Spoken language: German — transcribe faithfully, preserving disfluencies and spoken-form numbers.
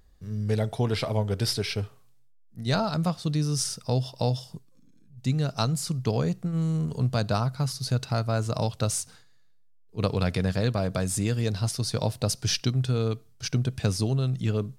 melancholische, avantgardistische. Ja, einfach so dieses auch, auch Dinge anzudeuten, und bei Dark hast du es ja teilweise auch, dass oder, oder generell bei, bei Serien hast du es ja oft, dass bestimmte, bestimmte Personen ihre